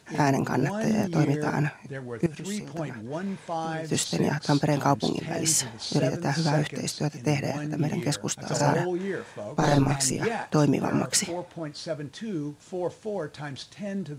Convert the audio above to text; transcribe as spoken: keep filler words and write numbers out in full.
äänenkannattajia ja toimitaan yhdyssiltana ja Tampereen kaupungin välissä. Yritetään hyvää yhteistyötä tehdä ja tätä meidän keskustaa saada paremmaksi ja toimivammaksi.